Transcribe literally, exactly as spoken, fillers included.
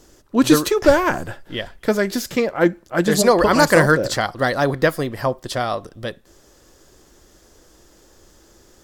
Which the, is too bad. Yeah. Because I just can't, I, I just no, I'm not going to hurt there. the child, right? I would definitely help the child, but